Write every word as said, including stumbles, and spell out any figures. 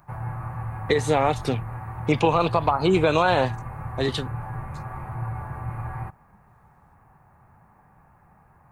Exato. Empurrando com a barriga, não é? A gente